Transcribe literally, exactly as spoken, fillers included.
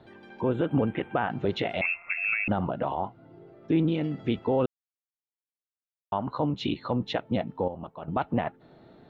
Cô rất muốn kết bạn với trẻ em nằm ở đó. Tuy nhiên vì cô, nhóm không chỉ không chấp nhận cô mà còn bắt nạt